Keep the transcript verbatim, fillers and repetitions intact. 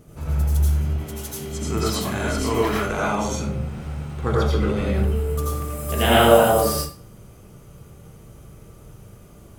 So this one has over a thousand parts per million. And now else.